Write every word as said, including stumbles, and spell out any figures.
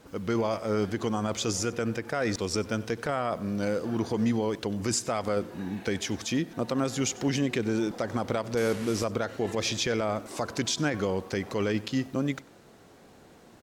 była wykonana przez Z N T K i to Z N T K uruchomiło tą wystawę tej ciuchci. Natomiast już później, kiedy tak naprawdę zabrakło właściciela faktycznego tej kolejki, no nikt